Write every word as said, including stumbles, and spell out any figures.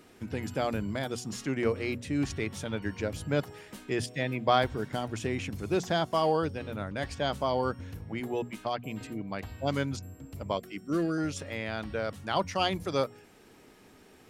Things down in Madison Studio A two. State Senator Jeff Smith is standing by for a conversation for this half hour. Then in our next half hour, we will be talking to Mike Clemens about the Brewers and uh, now trying for the